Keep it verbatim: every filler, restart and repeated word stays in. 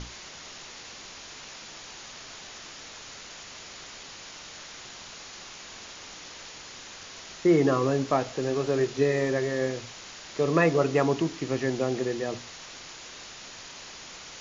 Sì, no, ma infatti è una cosa leggera che, che ormai guardiamo tutti facendo anche delle altre